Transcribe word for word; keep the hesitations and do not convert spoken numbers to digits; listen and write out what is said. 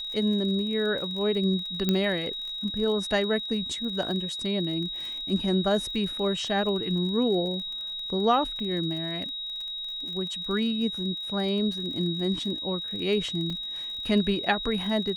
in the mere avoiding demerit, appeals directly to the understanding, and can thus be foreshadowed in rule, the loftier merit, which breathes and flames in invention or creation, can be apprehended